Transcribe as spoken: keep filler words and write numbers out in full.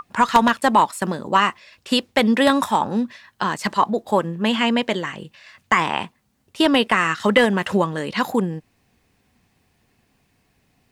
เพราะเขามักจะบอกเสมอว่าทิปเป็นเรื่องของเอ่อเฉพาะบุคคลไม่ให้ไม่เป็นไรแต่ที่อเมริกาเขาเดินมาทวงเลยถ้าคุณ